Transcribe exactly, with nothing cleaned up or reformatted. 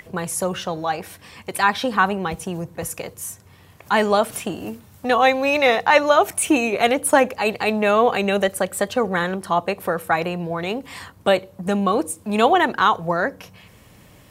my social life. It's actually having my tea with biscuits. I love tea. No, I mean it. I love tea. And it's like, I, I know, I know that's like such a random topic for a Friday morning, but the most, you know, when I'm at work